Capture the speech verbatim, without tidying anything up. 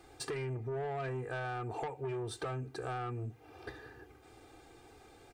understand why um, Hot Wheels don't um,